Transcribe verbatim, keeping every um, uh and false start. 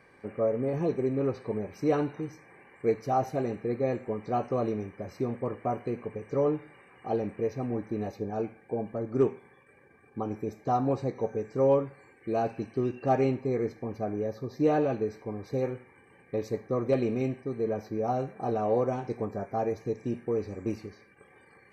Banco Bermeja, el gremio de los comerciantes, rechaza la entrega del contrato de alimentación por parte de Ecopetrol a la empresa multinacional Compass Group. Manifestamos a Ecopetrol la actitud carente de responsabilidad social al desconocer el sector de alimentos de la ciudad a la hora de contratar este tipo de servicios.